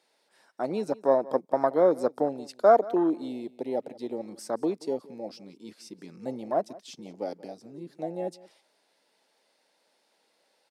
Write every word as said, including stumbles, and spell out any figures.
Они запо- по- помогают заполнить карту, и при определенных событиях можно их себе нанимать, а точнее вы обязаны их нанять.